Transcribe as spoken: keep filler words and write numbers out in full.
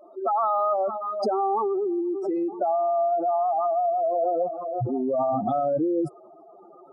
चांद सितारा हुआ हर